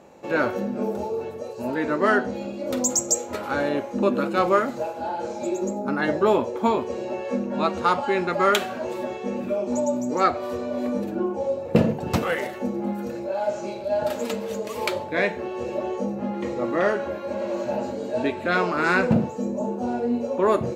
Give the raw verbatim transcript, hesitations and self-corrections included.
Yeah, only the bird. I put the cover and I blow. Pull. What happened the bird? What? Okay. The bird become a fruit.